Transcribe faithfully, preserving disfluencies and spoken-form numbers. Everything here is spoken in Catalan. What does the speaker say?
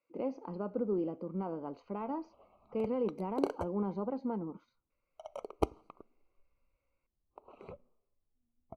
tres es va produir la tornada dels frares, que hi realitzaren algunes obres menors.